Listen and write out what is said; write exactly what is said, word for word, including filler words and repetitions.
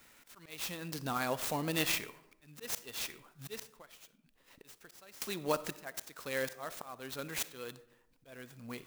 Information and denial form an issue, and this issue, this question, is precisely what the text declares our fathers understood better than we.